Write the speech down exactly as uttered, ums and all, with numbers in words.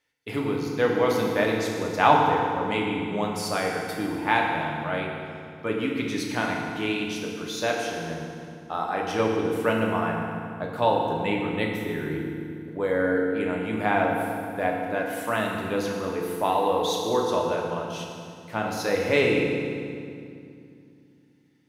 It was there wasn't betting splits out there, or maybe one site or two had them, right? But you could just kind of gauge the perception. And uh, I joke with a friend of mine, I call it the neighbor Nick theory, where you know you have that that friend who doesn't really follow sports all that much, kind of say, hey,